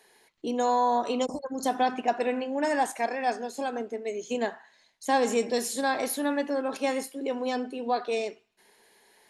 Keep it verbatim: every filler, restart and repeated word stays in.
y no, y no tiene mucha práctica, pero en ninguna de las carreras, no solamente en medicina, ¿sabes? Y entonces es una, es una metodología de estudio muy antigua que